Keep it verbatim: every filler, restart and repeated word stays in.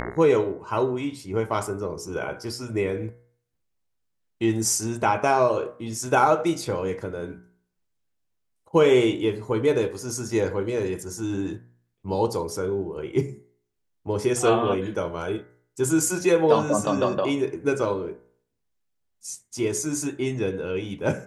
不会有毫无预期会发生这种事啊，就是连陨石打到陨石打到地球也可能会也毁灭的也不是世界，毁灭的也只是某种生物而已，某些生物而已，你懂吗？就是世界末日是因那种解释是因人而异的。